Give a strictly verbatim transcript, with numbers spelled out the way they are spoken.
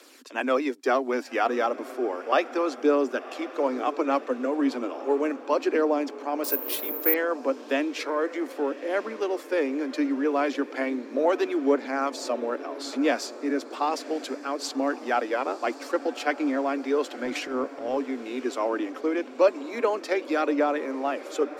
And I know you've dealt with yada yada before, like those bills that keep going up and up for no reason at all. Or when budget airlines promise a cheap fare, but then charge you for every little thing until you realize you're paying more than you would have somewhere else. And yes, it is possible to outsmart yada yada, like triple checking airline deals to make sure all you need is already included. But you don't take yada yada in life. So